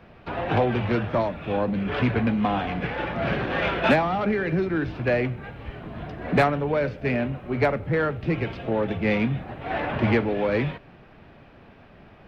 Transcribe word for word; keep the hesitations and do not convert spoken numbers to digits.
Hold a good thought for him and keep him in mind. Now, out here at Hooters today, down in the West End, we got a pair of tickets for the game to give away.